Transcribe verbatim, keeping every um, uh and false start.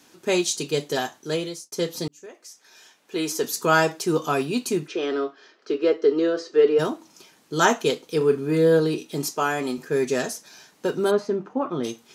page to get the latest tips and tricks. Please subscribe to our YouTube channel to get the newest video. Like it, it would really inspire and encourage us. But most importantly,